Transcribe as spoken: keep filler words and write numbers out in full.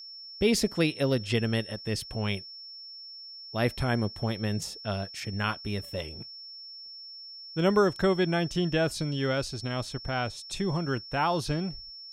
basically illegitimate at this point. Lifetime appointments uh, should not be a thing. The number of COVID nineteen deaths in the U S has now surpassed two hundred thousand.